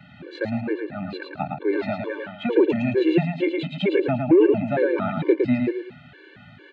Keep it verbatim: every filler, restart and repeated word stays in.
相对非常小啊，对象，所以我觉得其实基基基本上不论你在哪一个阶